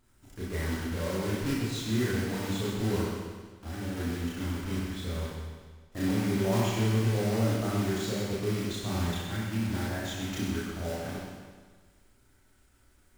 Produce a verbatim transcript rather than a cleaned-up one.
began to go, and he could steer and wasn't so poor. I never used my feet, so. And when you lost your little oil and found yourself a big despised, I need not ask you to recall that.